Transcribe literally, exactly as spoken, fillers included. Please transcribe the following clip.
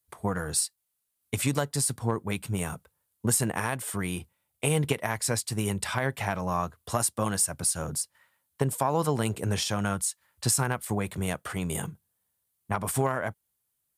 Porters. If you'd like to support Wake Me Up, listen ad-free, and get access to the entire catalog plus bonus episodes, then follow the link in the show notes to sign up for Wake Me Up Premium. Now, before our ep-